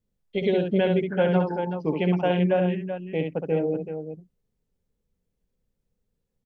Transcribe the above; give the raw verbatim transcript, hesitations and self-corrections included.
ठीक है, तो इसमें अभी करना वो सूखे मसाले नहीं डालने, तेज पत्ते वगैरह।